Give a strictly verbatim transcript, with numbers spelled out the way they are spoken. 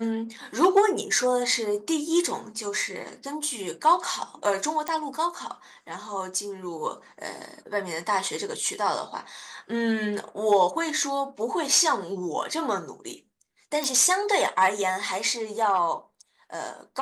嗯，如果你说的是第一种，就是根据高考，呃，中国大陆高考，然后进入呃外面的大学这个渠道的话，嗯，我会说不会像我这么努力，但是相对而言还是要。